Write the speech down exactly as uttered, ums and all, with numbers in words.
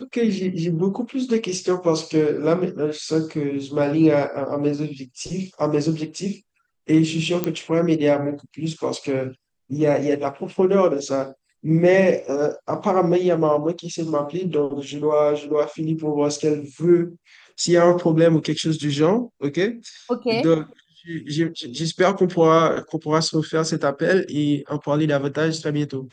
Ok, j'ai j'ai beaucoup plus de questions parce que là, maintenant, je sens que je m'aligne à, à- à mes objectifs, à mes objectifs, et je suis sûr que tu pourrais m'aider à beaucoup plus parce que il y a, il y a de la profondeur de ça. Mais euh, apparemment, il y a ma maman qui essaie de m'appeler, donc je dois, je dois finir pour voir ce qu'elle veut, s'il y a un problème ou quelque chose du genre, ok? Ok, Donc, j- j- j'espère qu'on pourra, qu'on pourra se refaire cet appel et en parler davantage très bientôt.